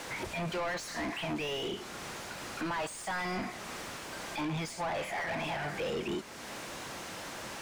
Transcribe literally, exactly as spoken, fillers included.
endorsement can be, my son and his wife are going to have a baby.